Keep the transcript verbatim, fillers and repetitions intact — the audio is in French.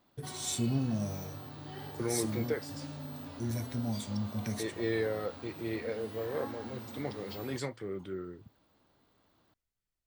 selon, euh, Selon le selon, contexte. exactement, selon le contexte, tu Et, vois. et, euh, et, et, euh, bah, voilà, moi, moi, justement, j'ai j'ai un exemple de,